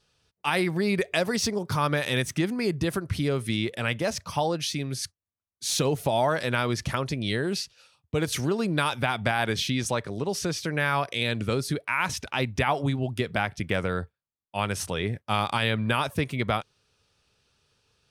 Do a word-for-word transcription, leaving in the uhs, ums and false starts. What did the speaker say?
I read every single comment and it's given me a different P O V. And I guess college seems so far and I was counting years, but it's really not that bad as she's like a little sister now. And those who asked, I doubt we will get back together. Honestly, uh, I am not thinking about